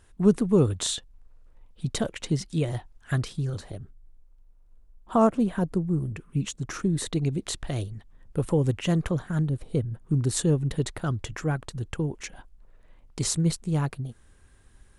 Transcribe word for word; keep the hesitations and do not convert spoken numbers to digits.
With the words, he touched his ear and healed him. Hardly had the wound reached the true sting of its pain before the gentle hand of him whom the servant had come to drag to the torture dismissed the agony,